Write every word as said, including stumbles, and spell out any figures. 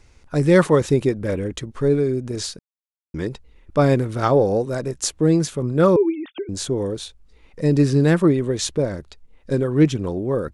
I therefore think it better to prelude this statement by an avowal that it springs from no Eastern source and is in every respect an original work.